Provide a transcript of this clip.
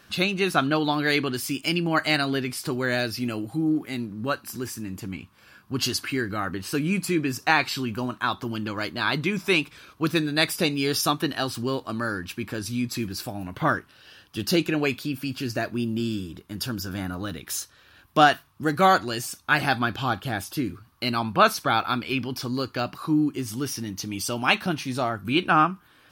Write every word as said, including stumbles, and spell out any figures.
changes. I'm no longer able to see any more analytics to whereas, you know, who and what's listening to me, which is pure garbage. So YouTube is actually going out the window right now. I do think within the next ten years, something else will emerge because YouTube is falling apart. They're taking away key features that we need in terms of analytics. But regardless, I have my podcast too. And on Buzzsprout, I'm able to look up who is listening to me. So my countries are Vietnam,